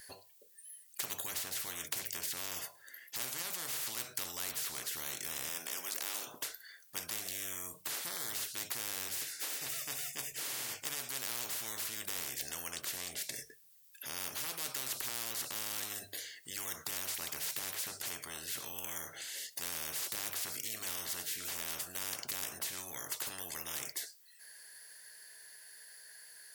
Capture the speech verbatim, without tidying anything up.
A couple questions for you to kick this off. Have you ever flipped the light switch, right, and it was out, but then you cursed because it had been out for a few days and no one had changed it? Um, how about those piles on your desk, like the stacks of papers or the stacks of emails that you have not gotten to or have come overnight?